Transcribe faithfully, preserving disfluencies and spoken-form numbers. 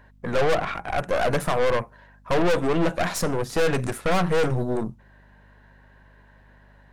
اللي هو ابدا ادافع ورا. هو بيقول لك احسن وسيله للدفاع هي الهجوم.